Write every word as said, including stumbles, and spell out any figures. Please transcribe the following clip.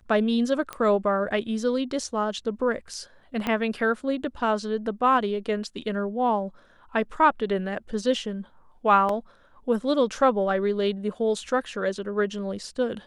By means of a crowbar, I easily dislodged the bricks, and having carefully deposited the body against the inner wall, I propped it in that position, while, with little trouble, I relaid the whole structure as it originally stood.